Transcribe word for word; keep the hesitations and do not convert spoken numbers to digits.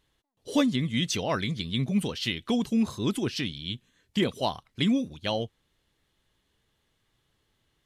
欢迎与九二零影音工作室沟通合作事宜，电话零五五幺。